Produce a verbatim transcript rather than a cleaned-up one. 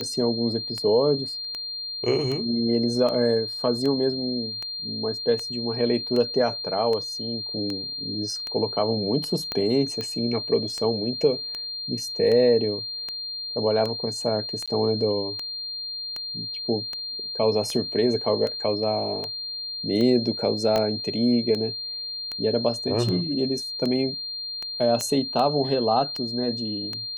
assim, alguns episódios. Uhum. E eles é, faziam mesmo uma espécie de uma releitura teatral, assim, com, eles colocavam muito suspense, assim, na produção, muito mistério, trabalhava com essa questão, né, do, tipo, causar surpresa, causar medo, causar intriga, né, e era bastante, uhum. eles também é, aceitavam relatos, né, de,